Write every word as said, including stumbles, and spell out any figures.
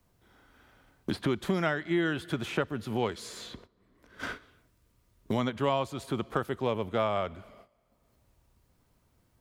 is to attune our ears to the shepherd's voice, the one that draws us to the perfect love of God,